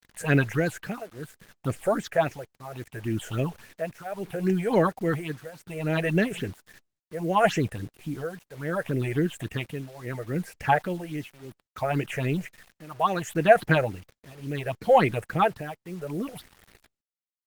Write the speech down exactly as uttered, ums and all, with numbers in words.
and address Congress, the first Catholic pontiff to do so, and traveled to New York, where he addressed the United Nations. In Washington, he urged American leaders to take in more immigrants, tackle the issue of climate change, and abolish the death penalty. And he made a point of contacting the little